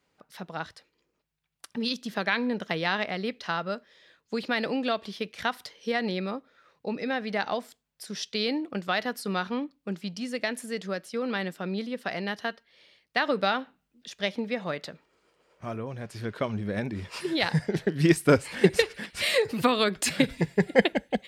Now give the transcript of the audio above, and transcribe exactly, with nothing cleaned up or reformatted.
verbracht. Wie ich die vergangenen drei Jahre erlebt habe, wo ich meine unglaubliche Kraft hernehme, um immer wieder aufzustehen und weiterzumachen und wie diese ganze Situation meine Familie verändert hat, darüber sprechen wir heute. Hallo und herzlich willkommen, liebe Andy. Ja. Wie ist das? Verrückt.